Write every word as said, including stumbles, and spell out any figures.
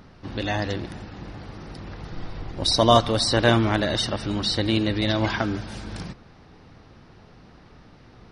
رب العالمين، والصلاة والسلام على أشرف المرسلين نبينا محمد